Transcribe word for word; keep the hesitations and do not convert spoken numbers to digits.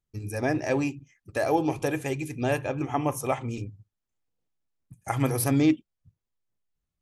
من زمان قوي. انت اول محترف هيجي في دماغك قبل محمد صلاح مين؟ احمد حسام ميدو.